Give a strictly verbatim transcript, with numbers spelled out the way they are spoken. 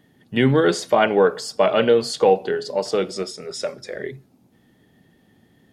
Numerous fine works by unknown sculptors also exist in the cemetery.